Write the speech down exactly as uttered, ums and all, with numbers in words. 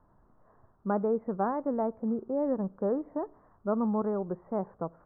Maar deze waarde lijken nu eerder een keuze dan een moreel besef dat